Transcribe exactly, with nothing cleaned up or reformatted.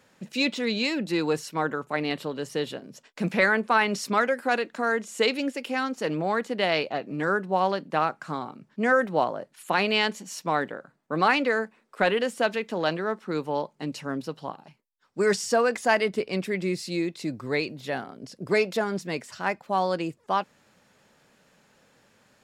Future you do with smarter financial decisions. Compare and find smarter credit cards, savings accounts, and more today at nerd wallet dot com. NerdWallet. Finance smarter. Reminder, credit is subject to lender approval and terms apply. We're so excited to introduce you to Great Jones. Great Jones makes high-quality, thoughtful